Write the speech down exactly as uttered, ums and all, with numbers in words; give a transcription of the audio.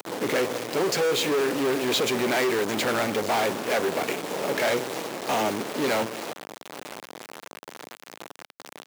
Okay? Don't tell us you're, you're, you're such a uniter and then turn around and divide everybody. Okay? Um, you know,